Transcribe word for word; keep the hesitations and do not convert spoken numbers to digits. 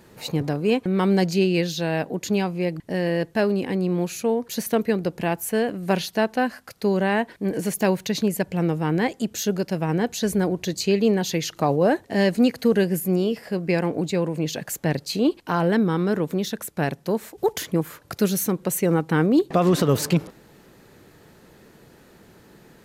w Śniadowie. Mam nadzieję, że uczniowie pełni animuszu przystąpią do pracy w warsztatach, które zostały wcześniej zaplanowane i przygotowane przez nauczycieli naszej szkoły. W niektórych z nich biorą udział również eksperci, ale mamy również ekspertów, uczniów, którzy są pasjonatami. Paweł Sadowski.